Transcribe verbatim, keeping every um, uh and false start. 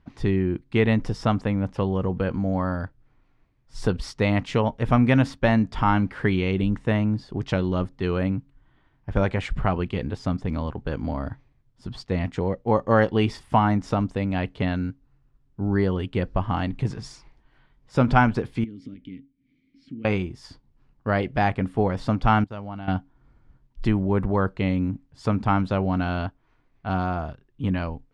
to get into something that's a little bit more substantial. If I'm going to spend time creating things, which I love doing, I feel like I should probably get into something a little bit more substantial, or, or, or at least find something I can really get behind, because it's sometimes it feels like it sways right back and forth. Sometimes I want to do woodworking. Sometimes I want to, uh, you know,